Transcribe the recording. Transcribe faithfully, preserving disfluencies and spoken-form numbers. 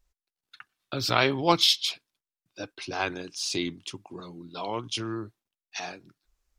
As I watched, the planet seemed to grow larger and